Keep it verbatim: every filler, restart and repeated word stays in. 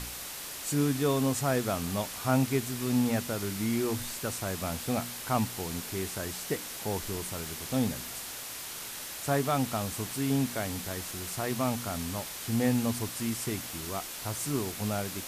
通常の裁判の判決文にあたる理由を付した裁判所が官報に掲載して公表されることになります。裁判官訴追委員会に対する裁判官の罷免の訴追請求は多数行われてき